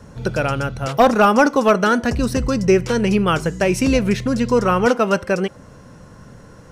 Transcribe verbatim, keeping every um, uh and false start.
कराना था और रावण को वरदान था कि उसे कोई देवता नहीं मार सकता, इसीलिए विष्णु जी को रावण का वध करने